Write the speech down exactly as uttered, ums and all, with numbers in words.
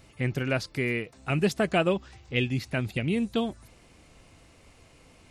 entre las que han destacado el distanciamiento